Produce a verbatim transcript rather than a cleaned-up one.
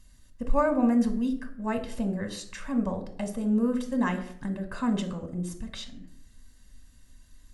The poor woman's weak white fingers trembled as they moved the knife under conjugal inspection.